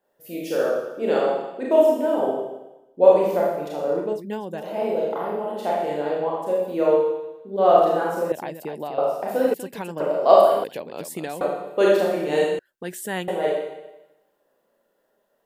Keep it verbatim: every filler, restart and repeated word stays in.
future, you know, we both know what we expect from each other. We both know that, hey, like, I want to check in, I want to feel loved, and that's the way that I feel loved. I feel like it's like kind of like a love language almost, you know? Like checking in, like saying, like,